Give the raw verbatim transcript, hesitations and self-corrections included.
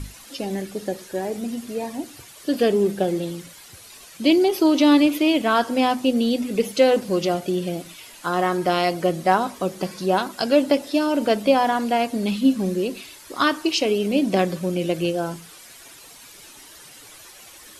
Channel को subscribe नहीं किया है तो ज़रूर कर लें। दिन में सो जाने से रात में आपकी नींद डिस्टर्ब हो जाती है। आरामदायक गद्दा और तकिया, अगर तकिया और गद्दे आरामदायक नहीं होंगे तो आपके शरीर में दर्द होने लगेगा।